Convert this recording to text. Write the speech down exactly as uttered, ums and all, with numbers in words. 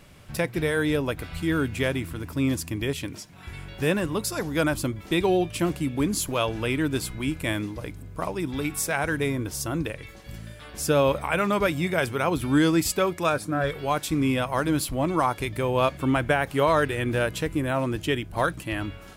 protected area like a pier or jetty for the cleanest conditions. Then it looks like we're going to have some big old chunky wind swell later this weekend, like probably late Saturday into Sunday. So I don't know about you guys, but I was really stoked last night watching the uh, Artemis one rocket go up from my backyard and uh, checking it out on the Jetty Park cam.